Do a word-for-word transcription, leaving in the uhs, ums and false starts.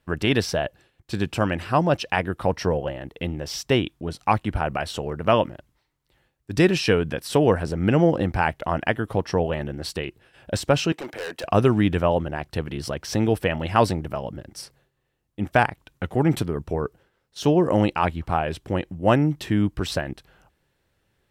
or data set to determine how much agricultural land in the state was occupied by solar development. The data showed that solar has a minimal impact on agricultural land in the state, especially compared to other redevelopment activities like single-family housing developments. In fact, according to the report, solar only occupies zero point one two percent